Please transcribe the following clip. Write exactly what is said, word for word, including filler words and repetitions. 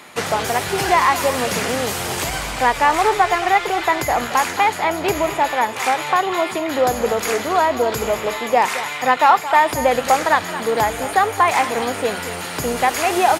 kontrak hingga akhir musim ini. Raka merupakan rekrutan keempat P S M di bursa transfer paruh musim dua ribu dua puluh dua dua ribu dua puluh tiga. Raka Okta sudah dikontrak durasi sampai akhir musim. Singkat media